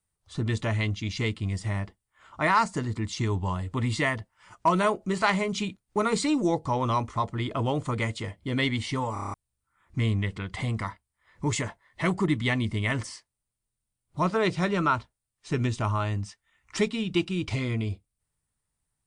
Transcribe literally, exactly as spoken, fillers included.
said Mister Henchy, shaking his head. "I asked the little shoe boy, but he said, 'Oh now, Mister Henchy, when I see work going on properly I won't forget you, you may be sure.' Mean little tinker! Usha, how could he be anything else?" "What did I tell you, Mat?" said Mister Hynes. "Tricky Dicky Tierney."